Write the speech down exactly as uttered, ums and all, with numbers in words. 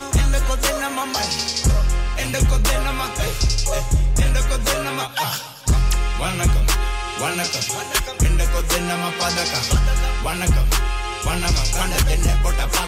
In the codena mama, in the codena mama, in the codena mama. Wanna come, wanna come, in the codena mama padaka. Wanna come, wanna come, wanna come,